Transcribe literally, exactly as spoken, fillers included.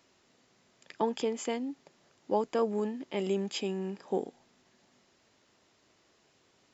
Ong Keng Sen Walter Woon and Lim Cheng Hoe